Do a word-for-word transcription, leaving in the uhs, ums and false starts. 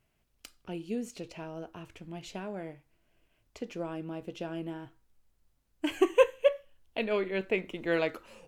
I used a towel after my shower to dry my vagina. I know you're thinking, you're like,